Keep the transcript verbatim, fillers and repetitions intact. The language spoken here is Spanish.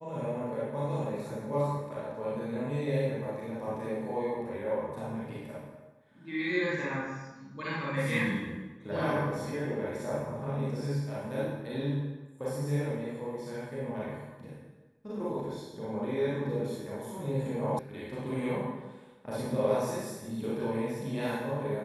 Vamos a ver cuántos analizan WhatsApp para poder tener una idea y repartir la parte de código para ir abortando aquí. Dividir desde las buenas también. Sí, claro, así es localizado. Ajá. Y entonces al final él fue sincero y me dijo, ¿sabes qué? No manejo. No te preocupes, yo como líder de los sistemas unidos, el proyecto tuyo haciendo avances y yo te voy guiando.